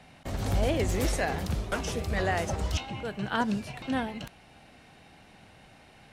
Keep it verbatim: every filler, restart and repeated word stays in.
Hey, Süßer. Tut mir leid. Guten Abend. Nein.